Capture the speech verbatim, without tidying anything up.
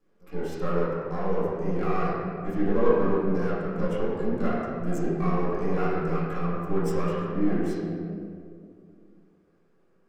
Your startup, Olive A I. If you're developer looking to have perpetual impact, visit olive A I dot com forward slash careers.